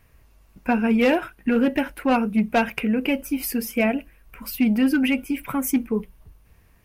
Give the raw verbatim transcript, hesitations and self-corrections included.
Par ailleurs, le répertoire du parc locatif social poursuit deux objectifs principaux.